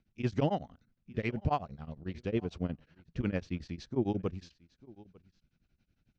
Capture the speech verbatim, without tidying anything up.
is gone. David Pollack. Now, Reese Davis went to an S E C school, but he's